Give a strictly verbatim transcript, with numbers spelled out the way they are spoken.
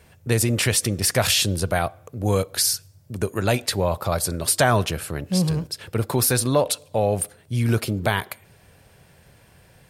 there's interesting discussions about works that relate to archives and nostalgia, for instance. Mm-hmm. But of course, there's a lot of you looking back